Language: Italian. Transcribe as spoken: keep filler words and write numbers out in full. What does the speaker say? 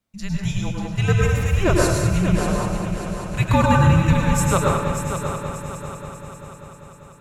Gettino della periferia ricorda nell'intervista